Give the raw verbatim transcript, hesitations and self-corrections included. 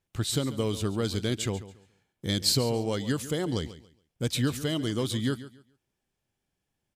percent of those are residential. And so uh, your family, that's your family. Those are your